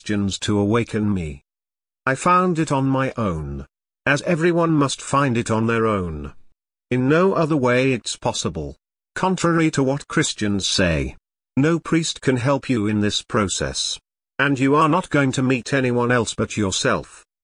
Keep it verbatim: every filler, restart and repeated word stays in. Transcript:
questions to awaken me. I found it on my own. As everyone must find it on their own. In no other way it's possible. Contrary to what Christians say. No priest can help you in this process. And you are not going to meet anyone else but yourself.